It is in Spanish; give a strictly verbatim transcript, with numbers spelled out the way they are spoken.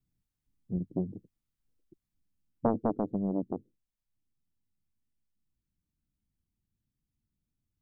Entiendo. Perfecto, señorita.